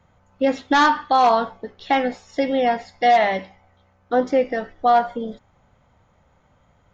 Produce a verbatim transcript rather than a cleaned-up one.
He is not bald, but kept seemingly stirred until the fourteenth.